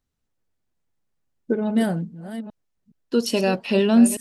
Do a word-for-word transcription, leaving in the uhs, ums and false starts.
그러면 또 제가 밸런스